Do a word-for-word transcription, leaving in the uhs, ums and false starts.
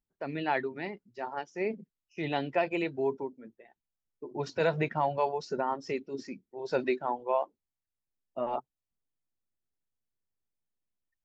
तमिलनाडु में, जहां से श्रीलंका के लिए बोट रूट मिलते हैं, तो उस तरफ दिखाऊंगा, वो राम सेतु सी वो सब दिखाऊंगा। अ,